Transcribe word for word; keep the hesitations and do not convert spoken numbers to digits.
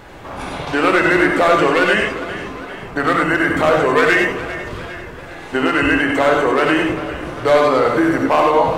They know they lay the ties already. They know they lay the ties already. They know they lay the ties already. That's uh, this is the parlor.